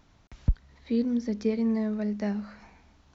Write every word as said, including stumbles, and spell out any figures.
фильм затерянные во льдах